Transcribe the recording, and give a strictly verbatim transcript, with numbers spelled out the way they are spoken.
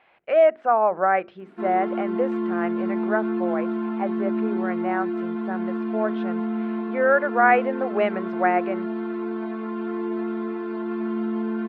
"It's all right," he said, and this time in a gruff voice, as if he were announcing some misfortune. "You're to ride in the women's wagon."